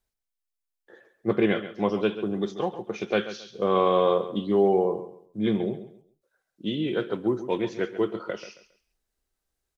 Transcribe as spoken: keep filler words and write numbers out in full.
Например, можно взять какую-нибудь строку, посчитать э, ее длину, и это будет вполне себе какой-то хэш.